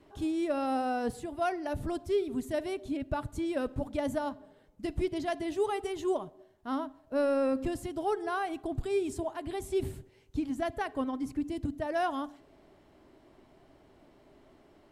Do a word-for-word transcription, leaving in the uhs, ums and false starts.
qui euh, survole la flottille, vous savez, qui est partie euh, pour Gaza depuis déjà des jours et des jours. Hein, euh, que ces drones-là, y compris, ils sont agressifs, qu'ils attaquent, on en discutait tout à l'heure, hein.